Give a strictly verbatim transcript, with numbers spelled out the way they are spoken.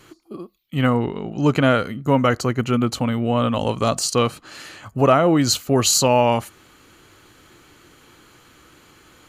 you know, looking at going back to like Agenda twenty-one and all of that stuff, what I always foresaw